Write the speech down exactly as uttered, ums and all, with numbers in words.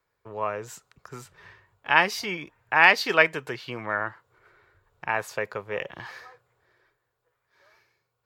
was, because I actually I actually liked the, the humor aspect of it.